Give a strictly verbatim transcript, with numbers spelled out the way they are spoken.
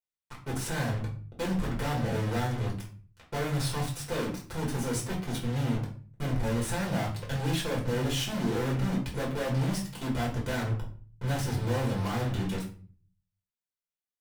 With sand, input gamma or language, or in a soft state, till it is as thick as we need. Then pour the sand out, and we shall have made a shoe or a boot that will at least keep out the damp, and that is more than mine do just